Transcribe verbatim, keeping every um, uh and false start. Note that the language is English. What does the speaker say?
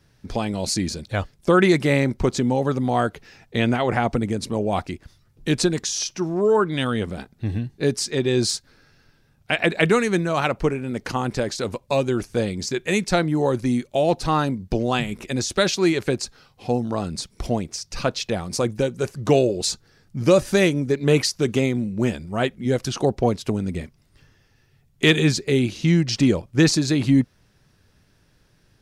playing all season. Yeah. thirty a game puts him over the mark, and that would happen against Milwaukee. It's an extraordinary event. Mm-hmm. It's it is. I, I don't even know how to put it in the context of other things. That anytime you are the all-time blank, and especially if it's home runs, points, touchdowns, like the the goals, the thing that makes the game win. Right? You have to score points to win the game. It is a huge deal. This is a huge.